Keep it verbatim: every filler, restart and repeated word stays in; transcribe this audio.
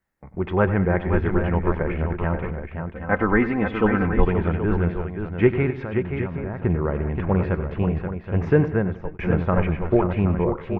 which led him back to his original profession of accounting. After raising his children and building his own business, J K decided to jump back into writing in twenty seventeen, and since then has published an astonishing fourteen books,